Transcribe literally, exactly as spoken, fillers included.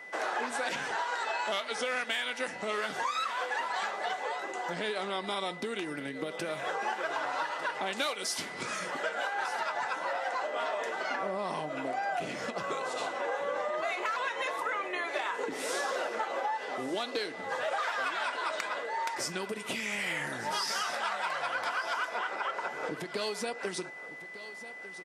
Uh, is there a manager? Hey, I'm not on duty or anything, but uh, I noticed. Oh, my God. Wait, how in this room knew that? One dude. Because nobody cares. If it goes up, there's a... If it goes up, there's a...